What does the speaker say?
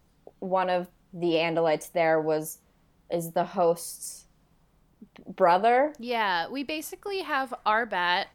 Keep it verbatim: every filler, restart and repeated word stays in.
one of the Andalites there was is the host's brother. Yeah, we basically have Arbat,